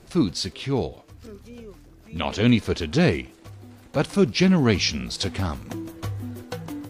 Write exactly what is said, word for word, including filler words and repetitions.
food secure, not only for today, but for generations to come.